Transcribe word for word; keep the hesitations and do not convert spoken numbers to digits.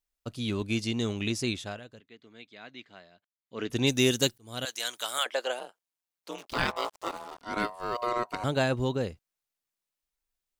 कि योगी जी ने उंगली से इशारा करके तुम्हें क्या दिखाया और इतनी देर तक तुम्हारा ध्यान कहाँ अटक रहा? तुम क्या देखते हो? कहाँ गायब हो गए?